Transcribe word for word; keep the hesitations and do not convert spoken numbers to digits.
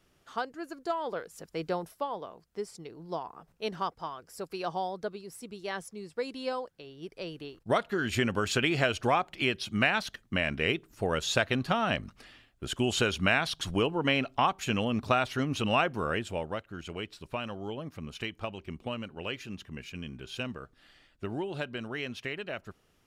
hundreds of dollars if they don't follow this new law. In Hauppauge, Sophia Hall, W C B S News Radio eight eighty. Rutgers University has dropped its mask mandate for a second time. The school says masks will remain optional in classrooms and libraries while Rutgers awaits the final ruling from the State Public Employment Relations Commission in December. The rule had been reinstated after